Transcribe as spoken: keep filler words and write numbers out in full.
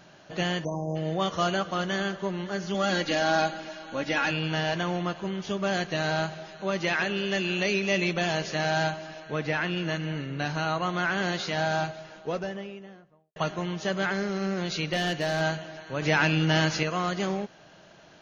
وخلقناكم أزواجا وجعلنا نومكم سباتا وجعلنا الليل لباسا وجعلنا النهار معاشا وبنينا فوقكم سبعا شدادا وجعلنا سراجا